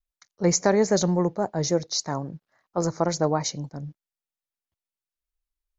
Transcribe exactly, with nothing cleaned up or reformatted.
La història es desenvolupa a Georgetown, als afores de Washington.